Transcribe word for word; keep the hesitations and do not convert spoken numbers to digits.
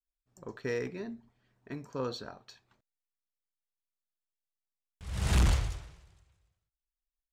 OK again, and close out.